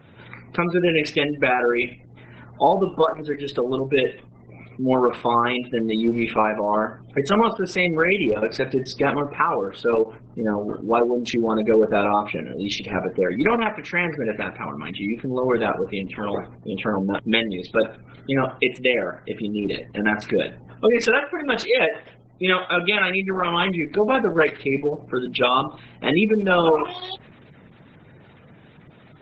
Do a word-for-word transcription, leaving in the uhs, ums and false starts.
Comes with an extended battery. All the buttons are just a little bit more refined than the U V five R. It's almost the same radio, except it's got more power. So, you know, why wouldn't you want to go with that option? At least you'd have it there. You don't have to transmit at that power, mind you. You can lower that with the internal internal menus, but you know, it's there if you need it, and that's good. Okay, so that's pretty much it. You know, again, I need to remind you, go buy the right cable for the job. And even though